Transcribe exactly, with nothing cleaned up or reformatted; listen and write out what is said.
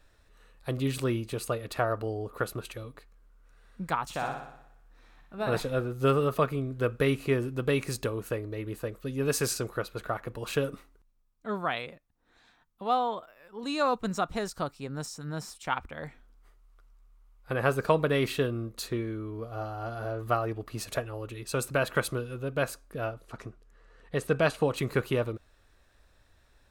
and usually just like a terrible Christmas joke. Gotcha. But... The, the the fucking the baker the baker's dough thing made me think, but yeah, this is some Christmas cracker bullshit. Right. Well, Leo opens up his cookie in this in this chapter, and it has the combination to uh, a valuable piece of technology. So it's the best Christmas, the best uh, fucking, it's the best fortune cookie ever.